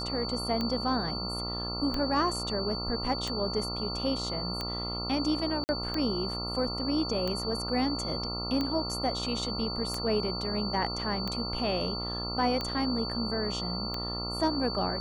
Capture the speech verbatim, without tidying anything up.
caused her to send divines, who harassed her with perpetual disputations, and even a reprieve for three days was granted, in hopes that she should be persuaded during that time to pay, by a timely conversion, some regard